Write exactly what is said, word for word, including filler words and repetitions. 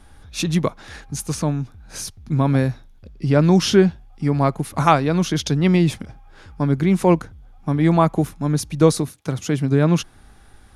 siedziba. Więc to są, mamy Januszy i Jomaków. Aha, Januszy jeszcze nie mieliśmy. Mamy Greenfolk, mamy Jomaków, mamy Speedosów. Teraz przejdźmy do Januszy.